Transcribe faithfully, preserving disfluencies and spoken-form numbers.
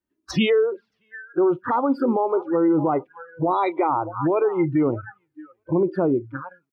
tears. There was probably some moments where he was like, why, God? What are you doing? Let me tell you, God